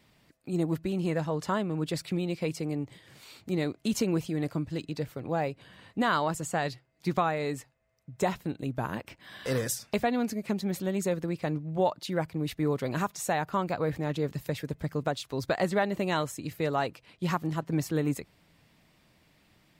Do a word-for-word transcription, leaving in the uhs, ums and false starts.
you know, we've been here the whole time and we're just communicating and, you know, eating with you in a completely different way. Now, as I said, Dubai is definitely back. It is. If anyone's going to come to Miss Lily's over the weekend, what do you reckon we should be ordering? I have to say, I can't get away from the idea of the fish with the pickled vegetables, but is there anything else that you feel like you haven't had the Miss Lily's?